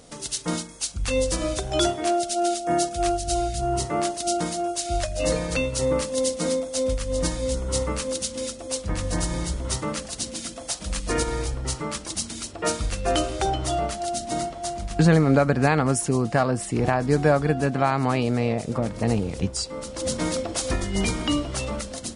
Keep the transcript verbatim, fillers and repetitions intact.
Želim vam dobar dan, ovo su Talasi Radio Beograda dva, moje ime je Gordana Jelić.